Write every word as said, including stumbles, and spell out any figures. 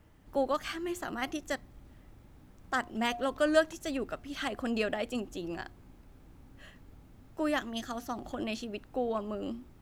กูก็แค่ไม่สามารถที่จะตัดแม็กแล้วก็เลือกที่จะอยู่กับพี่ไทยคนเดียวได้จริงๆอะกูอยากมีเขาสองคนในชีวิตกูอะมึง